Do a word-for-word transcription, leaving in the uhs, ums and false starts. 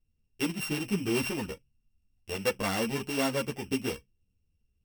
എനിക്ക് ശരിക്കും ദേഷ്യമുണ്ട്. എന്റെ പ്രായപൂർത്തിയാകാത്ത കുട്ടിക്ക്